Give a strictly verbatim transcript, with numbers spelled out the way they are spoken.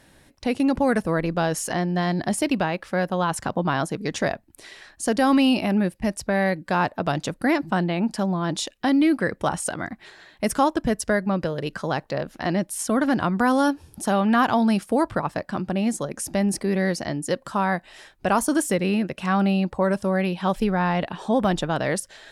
taking a Port Authority bus, and then a city bike for the last couple miles of your trip. So Domi and Move Pittsburgh got a bunch of grant funding to launch a new group last summer. It's called the Pittsburgh Mobility Collective, and it's sort of an umbrella. So not only for-profit companies like Spin Scooters and Zipcar, but also the city, the county, Port Authority, Healthy Ride, a whole bunch of others,